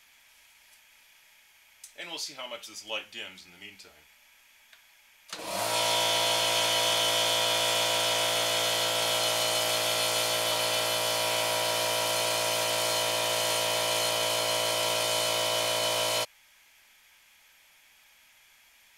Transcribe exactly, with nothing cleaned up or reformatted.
And we'll see how much this light dims in the meantime.